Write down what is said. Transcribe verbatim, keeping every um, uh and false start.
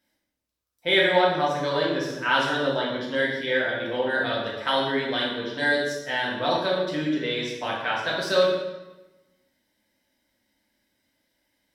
Hey everyone, how's it going? This is Azra, the Language Nerd here. I'm the owner of the Calgary Language Nerds, and welcome to today's podcast episode.